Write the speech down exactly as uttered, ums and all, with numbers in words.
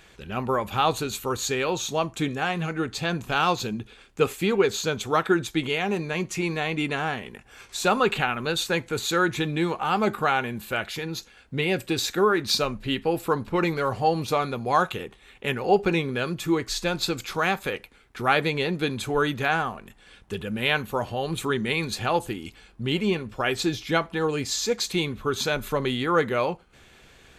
The number of houses for sale slumped to nine hundred ten thousand, the fewest since records began in nineteen ninety-nine. Some economists think the surge in new Omicron infections may have discouraged some people from putting their homes on the market and opening them to extensive traffic, driving inventory down. The demand for homes remains healthy. Median prices jumped nearly sixteen percent from a year ago.